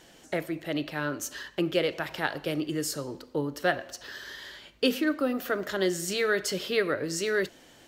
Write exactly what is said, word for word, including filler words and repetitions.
every penny counts and get it back out again, either sold or developed. If you're going from kind of zero to hero, zero